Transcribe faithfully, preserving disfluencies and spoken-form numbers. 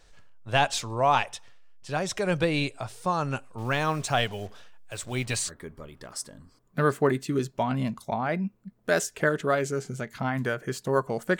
That's right. Today's going to be a fun round table as we just... Our good buddy Dustin. Number forty-two is Bonnie and Clyde. Best characterize this as a kind of historical fiction